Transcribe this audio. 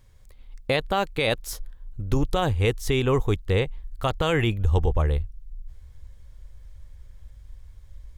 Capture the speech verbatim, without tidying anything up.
এটা কেটচ্ দুটা হেড ছেইলৰ সৈতে কাটাৰ-ৰিগড হ'ব পাৰে।